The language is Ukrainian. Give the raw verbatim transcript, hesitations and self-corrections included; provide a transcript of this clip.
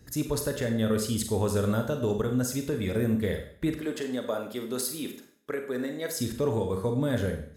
Ці постачання російського зерна та добрив на світові ринки, підключення банків до свіфт, припинення всіх торгових обмежень.